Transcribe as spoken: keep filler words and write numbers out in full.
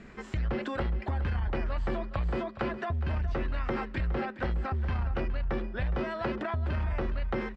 cintura quadrada, dá soca, socada forte na rabeta da safada. Leva ela pra praia,